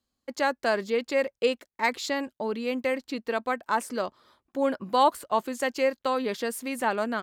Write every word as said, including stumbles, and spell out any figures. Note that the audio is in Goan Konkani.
सद्याच्या तर्जेचेर एक ऍक्शन ओरिएंटेड चित्रपट आसलो, पूण बॉक्स ऑफिसाचेर तो यशस्वी जालो ना.